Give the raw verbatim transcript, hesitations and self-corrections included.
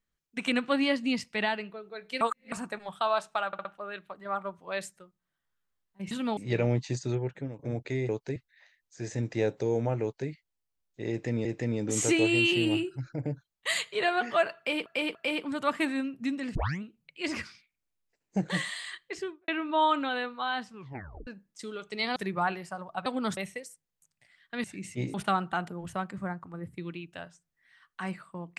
de que no podías ni esperar, en cual- cualquier cosa te mojabas para, para poder po- llevarlo puesto. Ay, eso me Y era gustó. muy chistoso porque uno como que malote, se sentía todo malote eh, tenía, teniendo un tatuaje encima. Sí, y era mejor eh, eh, eh, un tatuaje de un, de un delfín. Y es es súper mono, además. Chulo. Tenían tribales, algo. Había algunos veces. A mí sí, sí. Me Y, gustaban tanto, me gustaban que fueran como de figuritas. Ay, jo,